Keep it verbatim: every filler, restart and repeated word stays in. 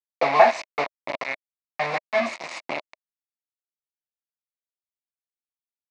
the west and the princess